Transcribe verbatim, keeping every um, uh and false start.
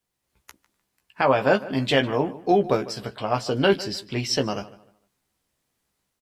However, in general, all boats of a class are noticeably similar.